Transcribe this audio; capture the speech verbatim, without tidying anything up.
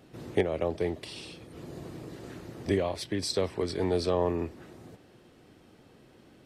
You know, I don't think the off-speed stuff was in the zone